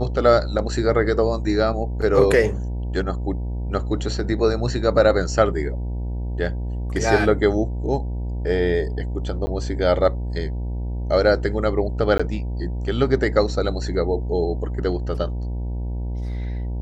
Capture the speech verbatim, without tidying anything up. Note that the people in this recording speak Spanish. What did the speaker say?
gusta la, la música reggaetón, digamos, Ok, pero yo no escucho, no escucho ese tipo de música para pensar, digamos, ¿ya? Que si es lo claro. que busco, eh, escuchando música rap. eh. Ahora tengo una pregunta para ti. eh, ¿Qué es lo que te causa la música pop o por qué te gusta tanto?